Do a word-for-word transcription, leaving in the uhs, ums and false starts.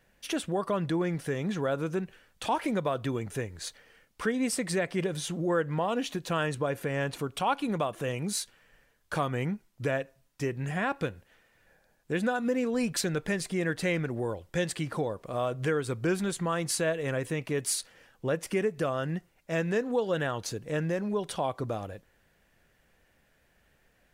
Let's just work on doing things rather than talking about doing things. Previous executives were admonished at times by fans for talking about things coming that didn't happen. There's not many leaks in the Penske Entertainment world, Penske Corp. Uh, there is a business mindset, and I think it's let's get it done, and then we'll announce it, and then we'll talk about it.